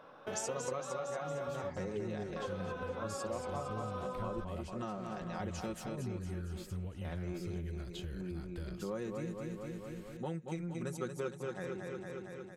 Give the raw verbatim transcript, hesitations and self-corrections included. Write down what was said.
بس انا برايي يعني انها حقيقيه يعني عشان الصراحه عشان يعني عارف شويه شويه يعني الروايه دي ممكن بنسبه كبيره تكون حقيقيه.